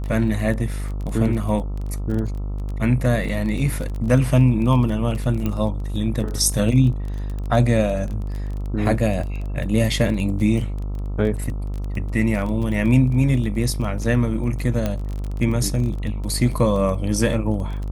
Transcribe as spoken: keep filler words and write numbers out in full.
فن هادف وفن مم. هابط. مم. فانت يعني ايه ف... ده الفن، نوع من انواع الفن الهابط اللي انت بتستغل حاجة مم. حاجة ليها شأن كبير أيوة. في في الدنيا عموما. يعني مين مين اللي بيسمع، زي ما بيقول كده في مم. مثل، الموسيقى غذاء الروح.